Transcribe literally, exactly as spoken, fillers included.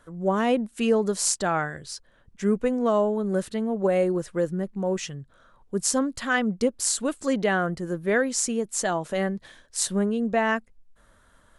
A wide field of stars, drooping low and lifting away with rhythmic motion, would sometime dip swiftly down to the very sea itself and, swinging back,